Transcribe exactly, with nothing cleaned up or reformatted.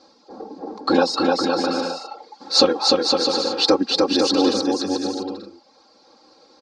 グラスグラスグラスそれはそれそれそれ人々人々人々